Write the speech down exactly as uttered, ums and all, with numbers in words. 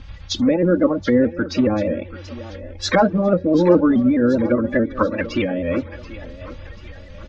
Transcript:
Manager of Government Affairs for T I A. Scott has been with us a little over a year in the Government Affairs Department of T I A.